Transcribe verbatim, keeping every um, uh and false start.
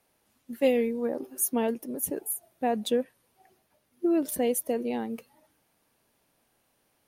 “Very well,” smiled Missus Badger, “we will say still young.”